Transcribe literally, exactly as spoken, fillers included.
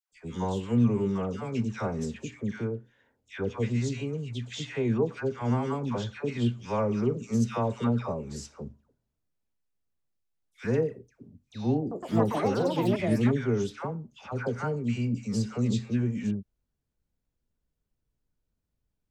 lazım durumlardan bir tanesi. Çünkü yapabileceğin hiçbir şey yok ve tamamen başka bir varlığın insafına kalmışsın. Ve bu noktada birini görsem hakikaten bir insanın içinde bir